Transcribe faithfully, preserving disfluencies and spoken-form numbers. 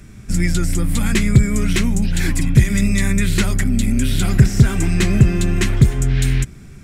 За слова не вывожу, тебе меня не жалко, мне не жалко самому.